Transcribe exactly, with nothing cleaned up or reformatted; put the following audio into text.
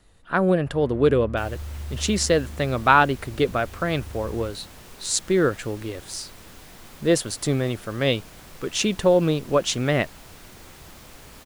I went and told the widow about it, and she said the thing a body could get by praying for it was spiritual gifts. This was too many for me, but she told me what she meant.